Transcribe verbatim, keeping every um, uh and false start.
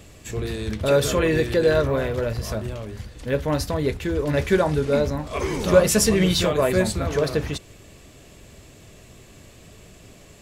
Sur les, les cadavres, euh, sur les, les cadavres, ouais, voilà, c'est ça. Dire, oui. Mais là pour l'instant, il y a que, on a que l'arme de base. Hein. Oh, putain, et ça, c'est des munitions par exemple. Fesses, là, tu ouais. restes appuyé.